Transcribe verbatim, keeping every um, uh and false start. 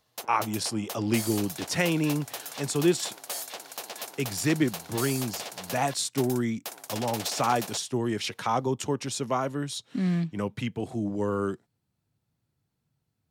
obviously illegal detaining. And so this exhibit brings that story alongside the story of Chicago torture survivors, mm. you know, people who were